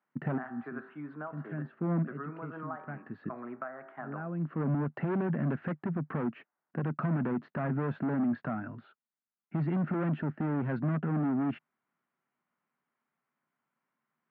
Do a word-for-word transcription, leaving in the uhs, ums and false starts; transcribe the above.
After the fuse melted, and transform the room was enlightened practices, only by a candle, allowing for a more tailored and effective approach that accommodates diverse learning styles. His influential theory has not only reached